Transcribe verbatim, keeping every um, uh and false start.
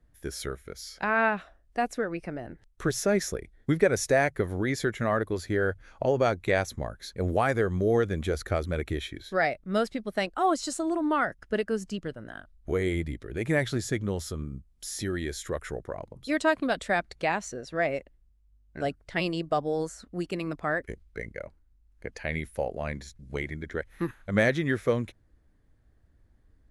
this surface. Ah, that's where we come in. Precisely. We've got a stack of research and articles here all about gas marks and why they're more than just cosmetic issues. Right. Most people think, oh, it's just a little mark, but it goes deeper than that. Way deeper. They can actually signal some serious structural problems. You're talking about trapped gases, right? Yeah. Like tiny bubbles weakening the part. Bingo. A tiny fault line just waiting to dry. Hmm. Imagine your phone